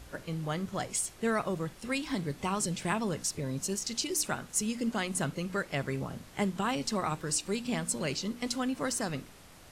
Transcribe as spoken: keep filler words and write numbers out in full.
in one place. There are over three hundred thousand travel experiences to choose from, so you can find something for everyone. And Viator offers free cancellation and twenty-four seven